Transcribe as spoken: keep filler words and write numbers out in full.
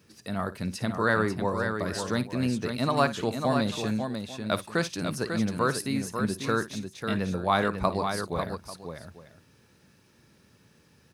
in our contemporary world by strengthening the intellectual formation of Christians at universities, in the church, and in the wider public square.